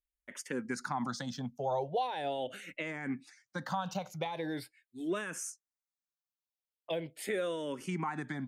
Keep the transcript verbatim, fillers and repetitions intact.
to this conversation for a while, and the context matters less until he might have been